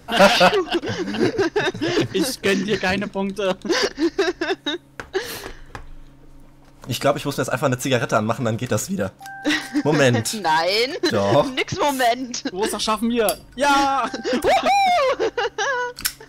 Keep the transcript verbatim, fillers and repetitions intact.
Ich gönn dir keine Punkte. Ich glaube, ich muss mir jetzt einfach eine Zigarette anmachen, dann geht das wieder. Moment. Nein. Doch. Nix Moment. Großer schaffen wir. Ja.